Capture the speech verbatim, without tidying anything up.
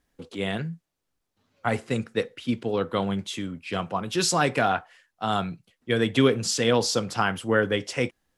again, I think that people are going to jump on it. Just like, uh, um, you know, they do it in sales sometimes where they take